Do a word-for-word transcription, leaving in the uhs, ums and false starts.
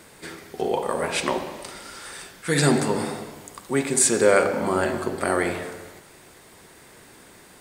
or irrational. For example, we consider my Uncle Barry.